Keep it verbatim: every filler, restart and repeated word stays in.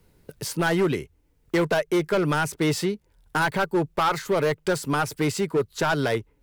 स्नायुले एउटा एकल मांसपेशी, आँखाको पार्श्व रेक्टस मांसपेशीको चाललाई